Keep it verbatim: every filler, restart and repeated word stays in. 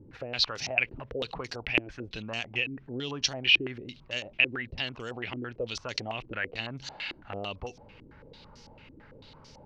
faster. I've had a couple of quicker passes than that, getting really trying to shave every tenth or every hundredth of a second off that I can. Uh, but